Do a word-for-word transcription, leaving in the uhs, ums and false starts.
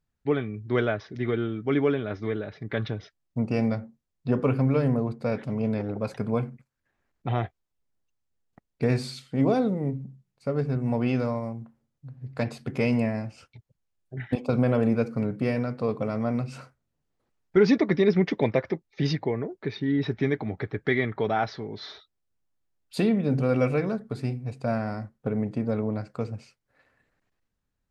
fútbol en duelas, digo, el voleibol en las duelas, en canchas. Entiendo. Yo, por ejemplo, a mí me gusta también el básquetbol, Ajá. que es igual, ¿sabes? Es movido, canchas pequeñas, necesitas menos habilidad con el pie, ¿no? Todo con las manos. Pero siento que tienes mucho contacto físico, ¿no? Que sí se tiende como que te peguen codazos. Sí, dentro de las reglas, pues sí, está permitido algunas cosas.